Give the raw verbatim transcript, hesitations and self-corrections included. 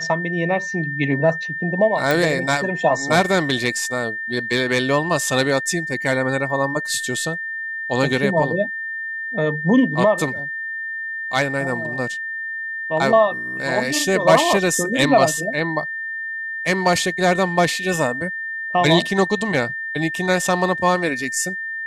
sen beni yenersin gibi geliyor. Biraz çekindim ama Abi denemek ne- isterim şansımı. nereden bileceksin abi? Be- be- belli olmaz. Sana bir atayım tekerlemelere falan bak istiyorsan. Ona göre Bakayım yapalım. abi. Ee, bun, bunlar değil Attım. mi? Aynen aynen Ha, bunlar. Abi, valla zor e, işte görünüyorlar ama başlarız. çözeriz En herhalde bas ya. en ba- en baştakilerden başlayacağız abi. Ben Tamam. ilkini okudum ya. Ben ilkinden sen bana puan vereceksin.